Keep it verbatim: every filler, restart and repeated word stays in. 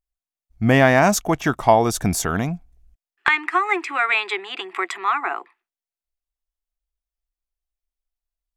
May I ask what your call is concerning? I'm calling to arrange a meeting for tomorrow.